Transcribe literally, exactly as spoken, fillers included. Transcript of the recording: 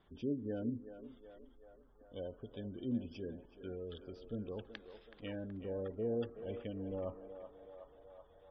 jig in, uh, put them in the jig, the, the spindle, and uh, there I can uh,